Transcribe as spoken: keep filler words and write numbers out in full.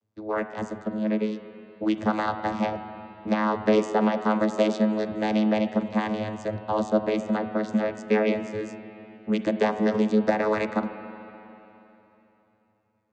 We work as a community, we come out ahead. Now, based on my conversation with many, many companions, and also based on my personal experiences, we could definitely do better when it comes